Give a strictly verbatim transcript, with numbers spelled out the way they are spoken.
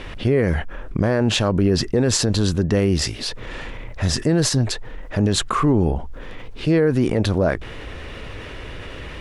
Here, man shall be as innocent as the daisies, as innocent and as cruel. Here the intellect